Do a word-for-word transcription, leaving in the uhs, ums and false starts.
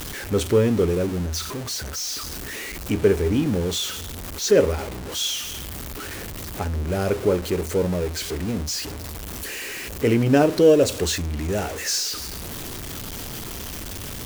Nos pueden doler algunas cosas y preferimos cerrarnos, anular cualquier forma de experiencia, eliminar todas las posibilidades.